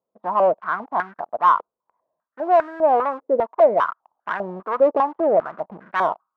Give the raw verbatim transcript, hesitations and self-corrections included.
有时候常常找不到。如果你有类似的困扰，欢迎多多关注我们的频道。